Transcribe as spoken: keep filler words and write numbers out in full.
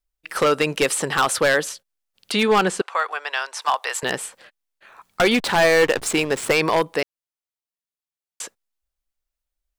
clothing, gifts, and housewares? Do you want to support women-owned small business? Are you tired of seeing the same old things